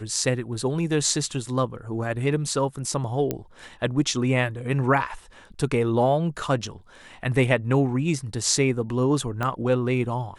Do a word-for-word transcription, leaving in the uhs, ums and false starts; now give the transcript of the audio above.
said it was only their sister's lover who had hid himself in some hole, at which Leander, in wrath, took a long cudgel, and they had no reason to say the blows were not well laid on.